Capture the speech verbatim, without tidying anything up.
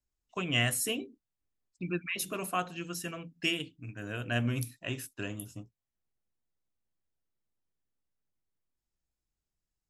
conhecem simplesmente pelo fato de você não ter, entendeu? É, muito- é estranho, assim.